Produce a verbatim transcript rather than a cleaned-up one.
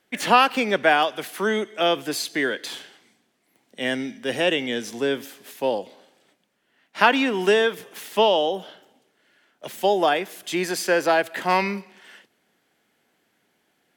We're talking about the fruit of the Spirit, and the heading is Live Full. How do you live full, a full life? Jesus says, I've come